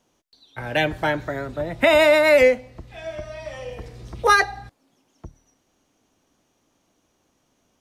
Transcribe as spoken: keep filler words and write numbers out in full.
À, đam pam pam pam. Hey! What?